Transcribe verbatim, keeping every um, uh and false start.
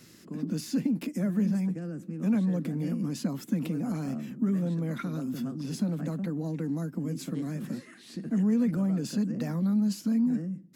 the sink, everything. And I'm looking at myself thinking, I, Reuven Merhav, the son of Doctor Walter Markowitz from Haifa, I'm really going to sit down on this thing?